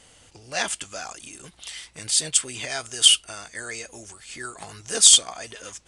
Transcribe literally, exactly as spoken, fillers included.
left value, and since we have this uh, area over here on this side of